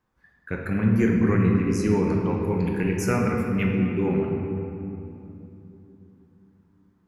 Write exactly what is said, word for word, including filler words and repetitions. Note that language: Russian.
Как командир бронедивизиона полковник Александров не был дома.